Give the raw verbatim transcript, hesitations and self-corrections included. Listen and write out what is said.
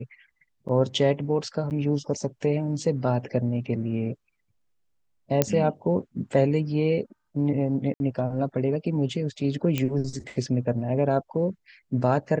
और chat boats का हम यूज कर सकते हैं उनसे बात करने के लिए। ऐसे हम्म। आपको पहले ये नि, नि, निकालना पड़ेगा कि मुझे उस चीज को यूज किस में करना है। अगर आपको बात